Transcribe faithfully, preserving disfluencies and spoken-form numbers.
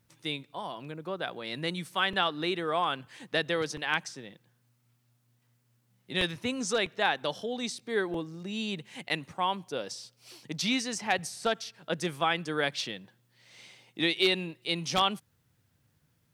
think, oh, I'm going to go that way. And then you find out later on that there was an accident. You know, the things like that, the Holy Spirit will lead and prompt us. Jesus had such a divine direction. You know, in, in John